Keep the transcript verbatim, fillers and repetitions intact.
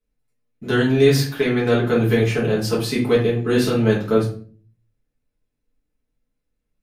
Darnley's criminal conviction and subsequent imprisonment